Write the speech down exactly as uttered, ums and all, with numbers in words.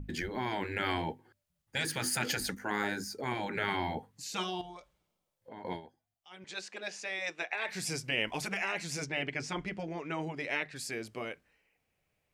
Did you? Oh, no. This was such a surprise. Oh, no. So... Oh. I'm just going to say the actress's name. I'll say the actress's name because some people won't know who the actress is, but